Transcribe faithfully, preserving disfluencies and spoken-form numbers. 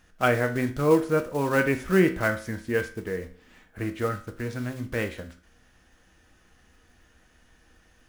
I have been told that already three times since yesterday, rejoined the prisoner impatiently.